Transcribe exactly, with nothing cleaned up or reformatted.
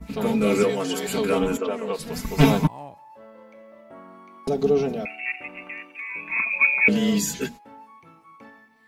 Będę roman jest przegrany za prosto z Poznania. Zagrożenia. Lis.